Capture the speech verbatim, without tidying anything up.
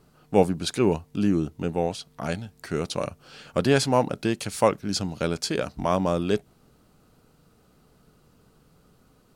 hvor vi beskriver livet med vores egne køretøjer. Og det er som om, at det kan folk ligesom relatere meget, meget let.